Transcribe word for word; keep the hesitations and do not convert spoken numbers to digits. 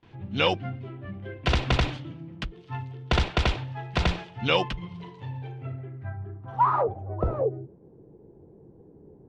Nope. Nope.